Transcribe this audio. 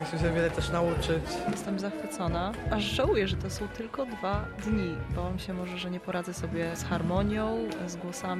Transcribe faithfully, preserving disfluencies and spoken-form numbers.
Chcę się wiele też nauczyć. Jestem zachwycona, aż żałuję, że to są tylko dwa dni. Bałam się może, że nie poradzę sobie z harmonią, z głosami.